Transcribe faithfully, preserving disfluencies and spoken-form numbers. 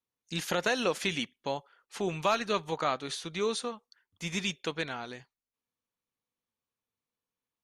Il fratello Filippo fu un valido avvocato e studioso di diritto penale.